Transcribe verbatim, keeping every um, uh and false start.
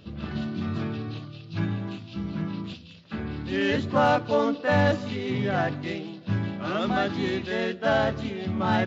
Isto acontece a quem ama de verdade, mas